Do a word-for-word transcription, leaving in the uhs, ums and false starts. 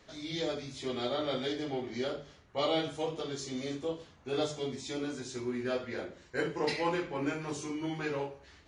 y adicionará la Ley de Movilidad para el fortalecimiento de las condiciones de seguridad vial. Él propone ponernos un número